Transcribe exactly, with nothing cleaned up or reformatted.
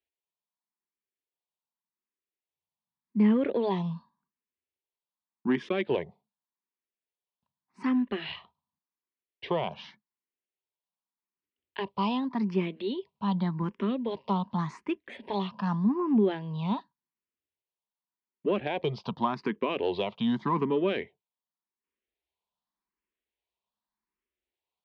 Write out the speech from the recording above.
Daur ulang. Recycling. Sampah. Trash. Apa yang terjadi pada botol-botol plastik setelah kamu membuangnya? What happens to plastic bottles after you throw them away?